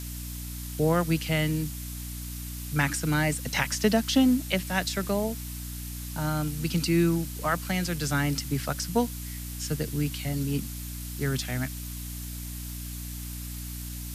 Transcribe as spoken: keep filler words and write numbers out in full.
Or we can maximize a tax deduction if that's your goal. Um, we can do, our plans are designed to be flexible so that we can meet your retirement